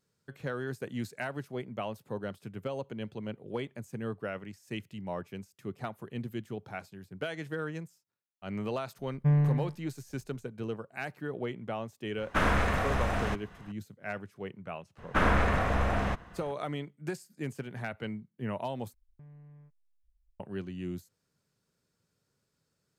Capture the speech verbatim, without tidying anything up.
carriers that use average weight and balance programs to develop and implement weight and center of gravity safety margins to account for individual passengers and baggage variance. And then the last one, promote the use of systems that deliver accurate weight and balance data as an alternative to the use of average weight and balance programs. So, I mean, this incident happened, you know, almost don't really use